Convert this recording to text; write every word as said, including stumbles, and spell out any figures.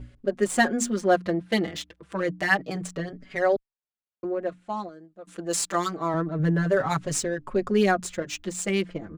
But the sentence was left unfinished, for at that instant Harold would have fallen but for the strong arm of another officer quickly outstretched to save him.